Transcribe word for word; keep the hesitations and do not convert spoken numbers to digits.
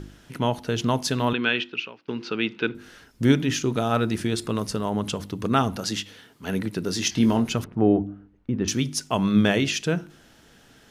gemacht hast, nationale Meisterschaft und so weiter, würdest du gerne die Fußballnationalmannschaft übernehmen? Das ist, meine Güte, das ist die Mannschaft, die in der Schweiz am meisten